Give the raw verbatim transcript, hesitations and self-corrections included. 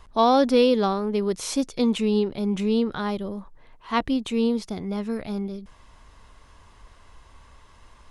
All day long they would sit and dream and dream idle, happy dreams that never ended.